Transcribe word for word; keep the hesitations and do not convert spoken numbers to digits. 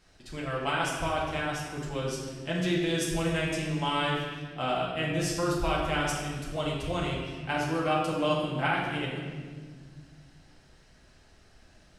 Between our last podcast, which was M J Biz twenty nineteen Live, uh, and this first podcast in twenty twenty, as we're about to welcome back in